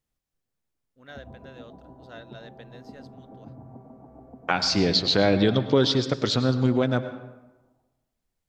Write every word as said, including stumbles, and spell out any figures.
Una depende de otra, o sea, la dependencia es mutua. Así es, o sea, yo no puedo decir esta persona es muy buena